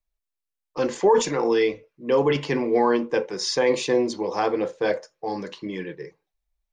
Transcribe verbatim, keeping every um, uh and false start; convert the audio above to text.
Unfortunately, nobody can warrant that the sanctions will have an effect on the community.